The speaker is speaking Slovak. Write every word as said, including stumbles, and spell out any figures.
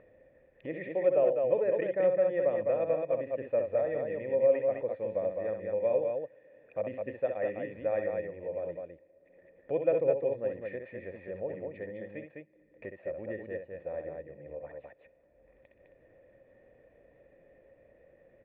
Ježiš povedal, nové prikázanie vám dávam, aby ste sa vzájomne milovali, ako som vás ja miloval, aby ste sa aj vy vzájomne milovali. Podľa toho poznajú všetci, že ste moji učeníci, keď sa budete vzájomne milovať.